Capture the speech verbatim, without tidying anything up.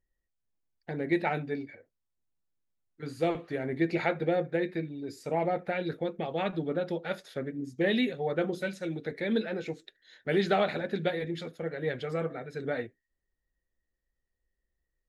انا جيت عند ال... بالظبط، يعني جيت لحد بقى بدايه الصراع بقى بتاع الاخوات مع بعض وبدات وقفت. فبالنسبه لي هو ده مسلسل متكامل انا شفته. ماليش دعوه الحلقات الباقيه دي، مش هتفرج عليها، مش عايز اعرف الاحداث الباقيه.